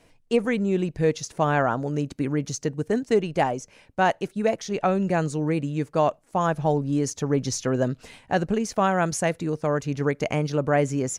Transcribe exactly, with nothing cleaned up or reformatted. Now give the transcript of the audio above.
Every newly purchased firearm will need to be registered within thirty days, but if you actually own guns already, you've got five whole years to register them. Uh, the Police Firearms Safety Authority Director Angela Brazier